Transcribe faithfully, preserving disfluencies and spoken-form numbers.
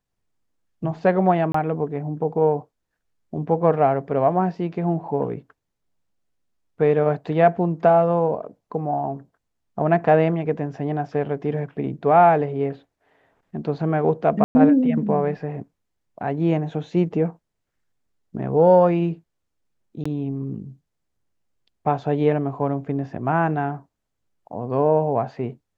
No sé cómo llamarlo porque es un poco, un poco raro, pero vamos a decir que es un hobby. Pero estoy apuntado como a una academia que te enseñan a hacer retiros espirituales y eso. Entonces me gusta pasar el tiempo a Mm. veces allí en esos sitios. Me voy y mm, paso allí a lo mejor un fin de semana o dos o así.